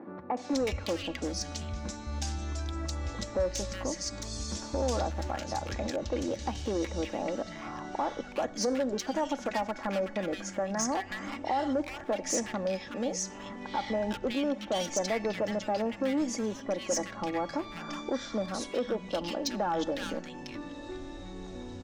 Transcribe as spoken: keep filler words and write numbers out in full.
Activate हो सके। तो इसको थोड़ा सा पानी डाल देंगे तो ये एक्टिवेट हो जाएगा। और इस पर जल्दी फटाफट फटाफट हमें इसे मिक्स करना है और मिक्स करके हमें इसमें अपने इडली स्टैंड के अंदर जो कि हमने पहले से ही ग्रीस करके रखा हुआ था उसमें हम एक एक चम्मच डाल देंगे।